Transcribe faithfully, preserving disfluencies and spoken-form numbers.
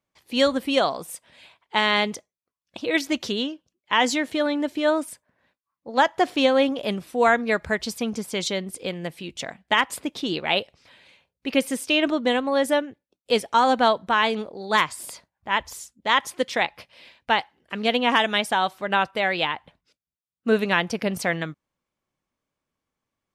Feel the feels. And here's the key. As you're feeling the feels, let the feeling inform your purchasing decisions in the future. That's the key, right? Because sustainable minimalism is all about buying less. That's that's the trick. But I'm getting ahead of myself. We're not there yet. Moving on to concern number